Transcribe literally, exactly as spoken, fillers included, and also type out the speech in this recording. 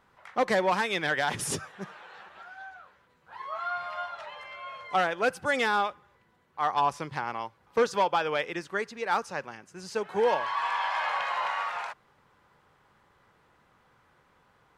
Okay, well, hang in there, guys. All right, let's bring out our awesome panel. First of all, by the way, it is great to be at Outside Lands. This is so cool.